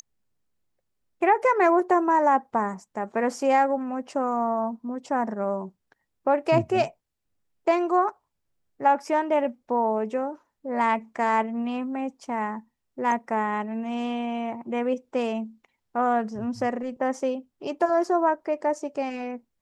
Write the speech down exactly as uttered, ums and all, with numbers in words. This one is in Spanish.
Creo que me gusta más la pasta, pero sí hago mucho, mucho arroz. Porque es Ujú. que tengo la opción del pollo, la carne mecha, la carne de bistec o un Ujú. cerrito así. Y todo eso va que casi que